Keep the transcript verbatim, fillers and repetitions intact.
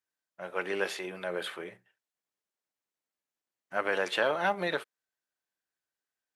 A Gorila sí, una vez fui. A ver al Chavo. Ah, mira.